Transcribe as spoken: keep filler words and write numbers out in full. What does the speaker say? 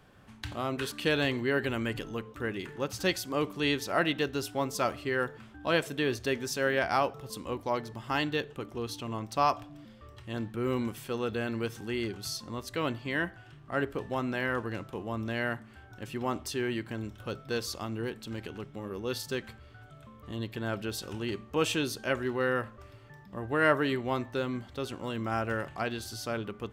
I'm just kidding. We are going to make it look pretty. Let's take some oak leaves. I already did this once out here. All you have to do is dig this area out, put some oak logs behind it, put glowstone on top, and boom, fill it in with leaves. And let's go in here. I already put one there. We're going to put one there. If you want to, you can put this under it to make it look more realistic. And you can have just bushes everywhere or wherever you want them. Doesn't really matter. I just decided to put